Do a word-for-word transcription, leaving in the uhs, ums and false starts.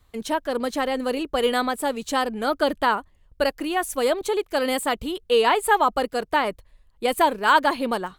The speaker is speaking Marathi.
त्यांच्या कर्मचाऱ्यांवरील परिणामाचा विचार न करता प्रक्रिया स्वयंचलित करण्यासाठी ए.आय.चा वापर करतायत याचा राग आहे मला.